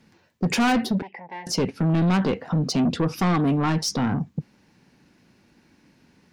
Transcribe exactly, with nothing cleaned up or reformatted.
The tribes will be converted from nomadic hunting to a farming lifestyle.